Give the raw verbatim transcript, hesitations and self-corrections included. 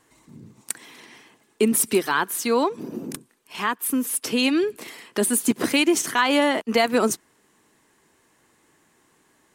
Inspiratio, Herzensthemen. Das ist die Predigtreihe, in der wir uns